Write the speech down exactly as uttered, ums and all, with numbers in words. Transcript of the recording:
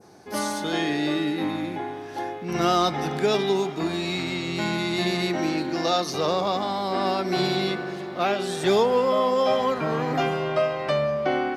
Над голубыми глазами озер